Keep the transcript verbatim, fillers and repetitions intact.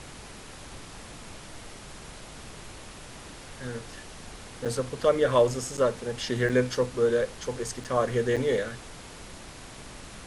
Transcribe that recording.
Evet. Mezopotamya havzası zaten hep şehirleri çok böyle çok eski tarihe dayanıyor ya.